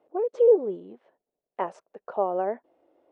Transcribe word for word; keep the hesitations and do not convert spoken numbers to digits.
"Where do you live?" asked the caller.